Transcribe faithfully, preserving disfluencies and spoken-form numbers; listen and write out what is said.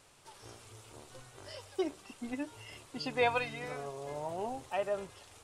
You should be able to use no. items